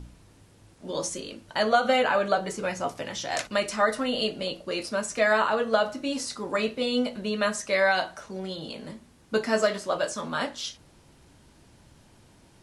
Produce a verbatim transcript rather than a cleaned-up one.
we'll see. I love it. I would love to see myself finish it. My Tower twenty-eight Make Waves mascara, I would love to be scraping the mascara clean because I just love it so much.